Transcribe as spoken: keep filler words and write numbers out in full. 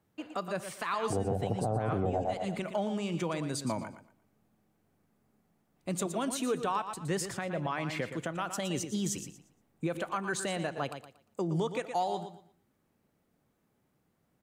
of the thousand things around you that you can only enjoy in this moment. And so once you adopt this kind of mind shift, which I'm not saying is easy, you have to understand that, like, look at all of